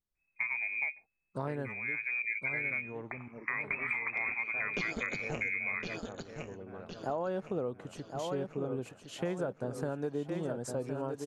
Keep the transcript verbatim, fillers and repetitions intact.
Aynen. Günlük gerçekten Aynen. yorgun yorgun olmuş. Belki evde bir mangal tarzı olabilir. Ya o yapılır, o küçük bir şey yapılabilir. Şey zaten sen de dedin ya mesela cumartesi